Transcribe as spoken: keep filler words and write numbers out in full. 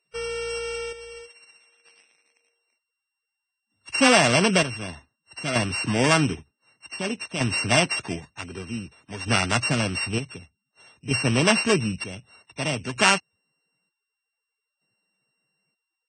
V celé Lenneberze, v celém Smollandu, v celém Švédsku a kdo ví, možná na celém světě, by se nenašlo dítě, které dokáže